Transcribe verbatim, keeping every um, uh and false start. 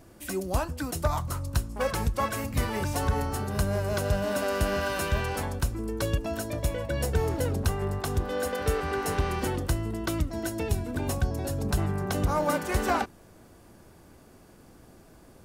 If you want to talk, make you talk English. Our teacher.